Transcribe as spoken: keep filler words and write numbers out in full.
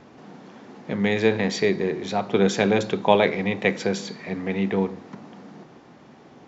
Amazon has said that it's up to the sellers to collect any taxes and many don't